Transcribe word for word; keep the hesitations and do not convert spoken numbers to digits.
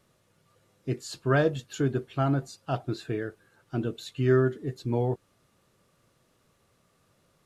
It spread through the planet's atmosphere and obscured its more